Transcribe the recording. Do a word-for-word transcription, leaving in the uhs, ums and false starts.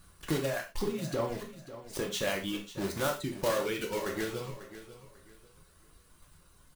Please don't, said Shaggy, who was not too far away to overhear them.